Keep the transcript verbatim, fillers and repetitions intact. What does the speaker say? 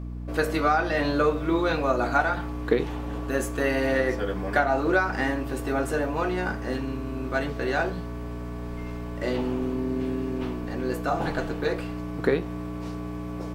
Festival en Love Blue en Guadalajara. Okay. Desde Ceremonia. Caradura en Festival Ceremonia, en Bar Imperial, en, en el estado de Ecatepec. Okay.